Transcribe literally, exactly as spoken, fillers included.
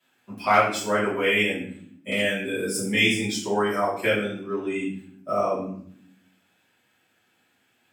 pilots right away, and and it's an amazing story how Kevin really um,